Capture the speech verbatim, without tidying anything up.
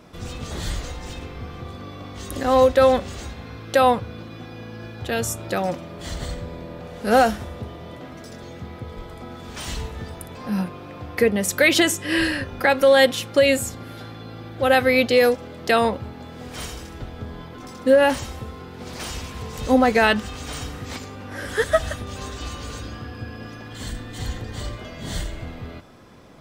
No, don't. Don't. Just don't. Ugh. Oh, goodness gracious. Grab the ledge, please. Whatever you do, don't. Ugh. Oh my god.